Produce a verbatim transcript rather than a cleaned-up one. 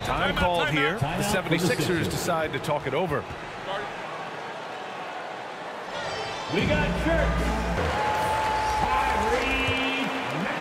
Time called here. The seventy-sixers decide to talk it over. We got Kirk.